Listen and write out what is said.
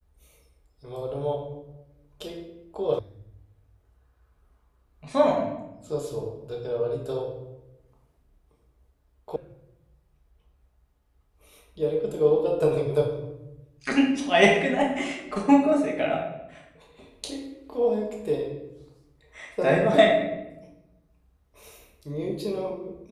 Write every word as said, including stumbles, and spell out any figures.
まあ俺も結構そうなの？そうそう、だから割とこやることが多かったんだけど早くない？高校生から結構早くてだいぶ早い。身内の